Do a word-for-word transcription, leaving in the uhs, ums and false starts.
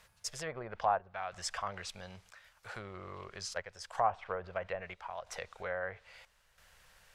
specifically, the plot is about this congressman who is like at this crossroads of identity politic, where